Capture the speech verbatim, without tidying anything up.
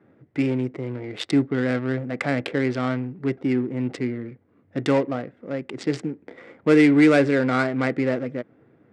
be anything or you're stupid or whatever, that kind of carries on with you into your adult life. Like, it's just, whether you realize it or not, it might be that, like, that